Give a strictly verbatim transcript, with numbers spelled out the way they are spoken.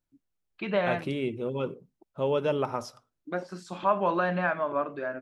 كده يعني. اكيد هو هو ده اللي حصل. بس الصحاب والله نعمة برضو يعني.